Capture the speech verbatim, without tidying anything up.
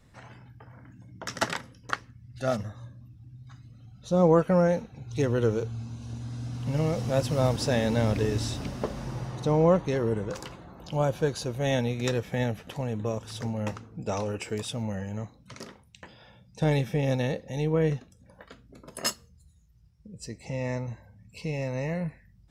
Done. It's not working right? Get rid of it. You know what? That's what I'm saying nowadays. If it don't work, get rid of it. Why fix a fan? You can get a fan for twenty bucks somewhere. Dollar Tree somewhere, you know. Tiny fan anyway. It's a can, can air.